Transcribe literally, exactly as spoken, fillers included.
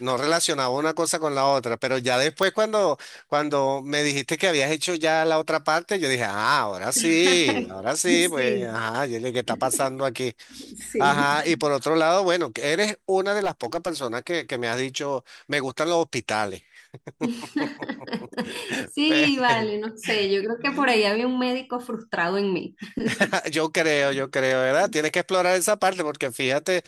no relacionaba una cosa con la otra, pero ya después cuando, cuando me dijiste que habías hecho ya la otra parte, yo dije, ah, ahora sí, ahora sí, pues, Sí, ajá, yo dije, ¿qué está pasando aquí? sí. Ajá, y por otro lado, bueno, que eres una de las pocas personas que, que me has dicho, me gustan los hospitales. Sí, vale, no sé, yo creo que por ahí había un médico frustrado en mí. Yo creo, yo creo, ¿verdad? Tienes que explorar esa parte porque fíjate